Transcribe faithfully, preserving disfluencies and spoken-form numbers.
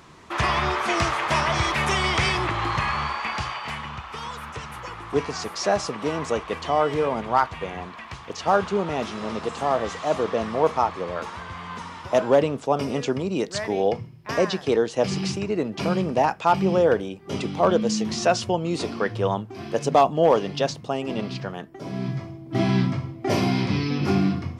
With the success of games like Guitar Hero and Rock Band, it's hard to imagine when the guitar has ever been more popular. At Reading Fleming Intermediate School, educators have succeeded in turning that popularity into part of a successful music curriculum that's about more than just playing an instrument.